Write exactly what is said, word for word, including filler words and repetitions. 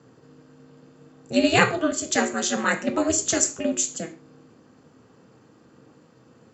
Или я буду сейчас нажимать, либо вы сейчас включите.